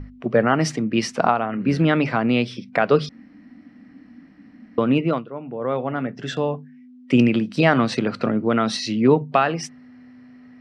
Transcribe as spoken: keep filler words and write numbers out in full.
που περνάνε στην πίστα. Άρα, αν μπεις μια μηχανή έχει εκατό χιλιάδες, τον ίδιο τρόπο μπορώ εγώ να μετρήσω την ηλικία ενός ηλεκτρονικού ενός σι σι γιου πάλι